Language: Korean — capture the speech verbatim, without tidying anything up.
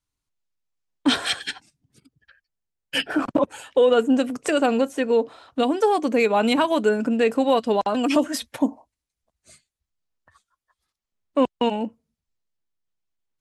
어, 나 진짜 북치고 장구치고 나 혼자서도 되게 많이 하거든. 근데 그거보다 더 많은 걸 하고 싶어. 어.